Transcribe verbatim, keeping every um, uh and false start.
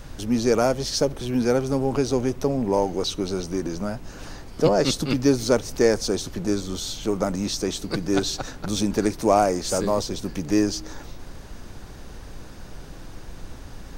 Os miseráveis, que sabem que os miseráveis não vão resolver tão logo as coisas deles, não é? Então a estupidez dos arquitetos, a estupidez dos jornalistas, a estupidez dos intelectuais, a Sim. nossa estupidez.